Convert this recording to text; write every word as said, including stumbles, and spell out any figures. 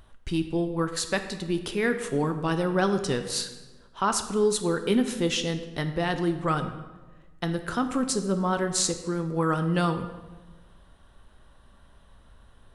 People were expected to be cared for by their relatives. Hospitals were inefficient and badly run, and the comforts of the modern sick room were unknown.